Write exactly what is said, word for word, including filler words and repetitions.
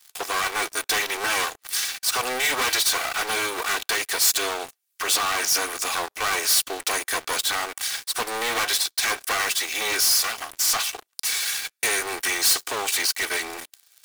although I wrote the Daily Mail. It's got a new editor. I know uh, Dacre still presides over the whole place, Paul Dacre, but um, it's got a new editor, Ted Verity. He is so unsubtle in the support he's giving